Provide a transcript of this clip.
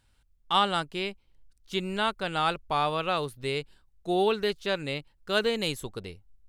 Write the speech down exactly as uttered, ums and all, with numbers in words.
हालां-के, Chinnakanal power house दे कोल दे झरने कदें नेईं सुकदे।